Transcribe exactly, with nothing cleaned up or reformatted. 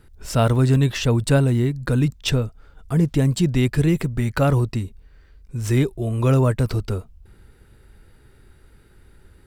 सार्वजनिक शौचालये गलिच्छ आणि त्यांची देखरेख बेकार होती, जे ओंगळ वाटत होतं.